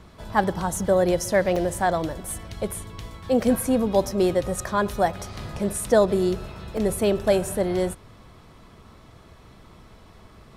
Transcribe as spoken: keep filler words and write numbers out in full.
have the possibility of serving in the settlements. It's inconceivable to me that this conflict can still be in the same place that it is